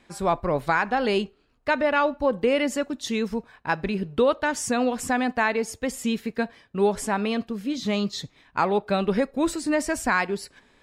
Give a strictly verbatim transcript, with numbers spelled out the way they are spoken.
Caso aprovada a lei, caberá ao Poder Executivo abrir dotação orçamentária específica no orçamento vigente, alocando recursos necessários